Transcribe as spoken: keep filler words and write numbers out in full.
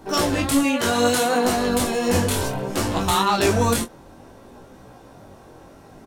Come between us, Hollywood.